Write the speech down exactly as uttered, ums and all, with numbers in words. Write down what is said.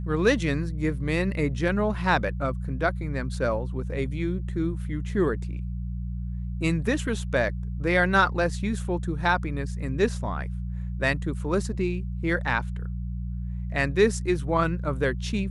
Religions give men a general habit of conducting themselves with a view to futurity. In this respect, they are not less useful to happiness in this life than to felicity hereafter, and this is one of their chief